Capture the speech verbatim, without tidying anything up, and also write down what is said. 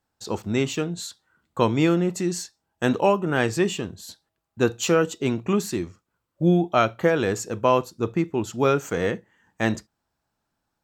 of nations, communities, and organizations, the church inclusive, who are careless about the people's welfare and